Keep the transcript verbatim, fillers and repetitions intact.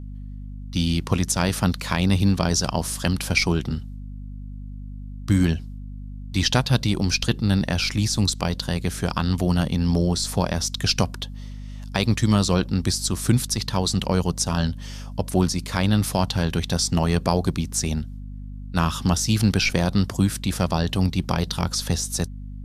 Die Polizei fand keine Hinweise auf Fremdverschulden. Bühl. Die Stadt hat die umstrittenen Erschließungsbeiträge für Anwohner in Moos vorerst gestoppt. Eigentümer sollten bis zu fünfzigtausend Euro zahlen, obwohl sie keinen Vorteil durch das neue Baugebiet sehen. Nach massiven Beschwerden prüft die Verwaltung die Beitragsfestsetzung.